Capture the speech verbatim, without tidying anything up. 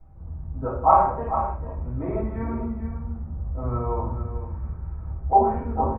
the Arctic, Medium, uh, Ocean